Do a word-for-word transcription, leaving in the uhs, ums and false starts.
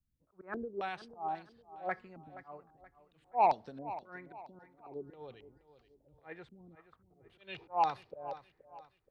We ended last time talking about default and ensuring default validity. I just want to finish off that